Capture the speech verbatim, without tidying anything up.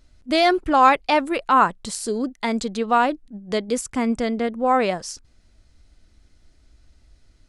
They employed every art to soothe and to divide the discontented warriors.